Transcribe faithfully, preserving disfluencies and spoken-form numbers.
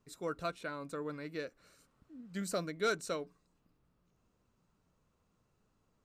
score touchdowns or when they get do something good. So